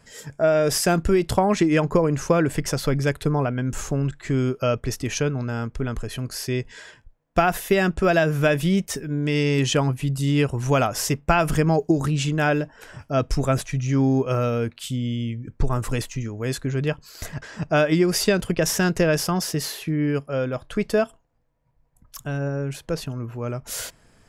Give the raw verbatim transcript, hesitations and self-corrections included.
Euh, c'est un peu étrange, et encore une fois, le fait que ça soit exactement la même fonte que euh, PlayStation, on a un peu l'impression que c'est pas fait un peu à la va-vite, mais j'ai envie de dire, voilà, c'est pas vraiment original euh, pour un studio euh, qui... pour un vrai studio, vous voyez ce que je veux dire? euh, Il y a aussi un truc assez intéressant, c'est sur euh, leur Twitter, euh, je sais pas si on le voit là.